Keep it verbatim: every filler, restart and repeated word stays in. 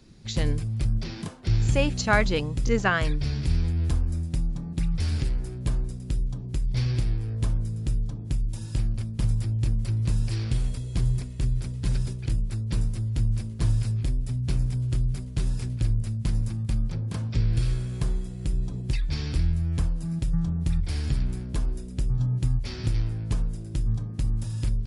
Safe charging design.